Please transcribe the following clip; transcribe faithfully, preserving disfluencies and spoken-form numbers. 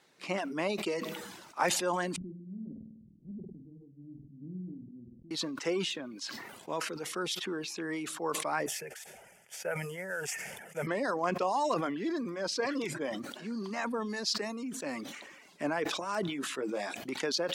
can't make it, I fill in presentations. Well, for the first two or three, four, five, six, seven years, the mayor went to all of them. You didn't miss anything. You never missed anything. And I applaud you for that, because that's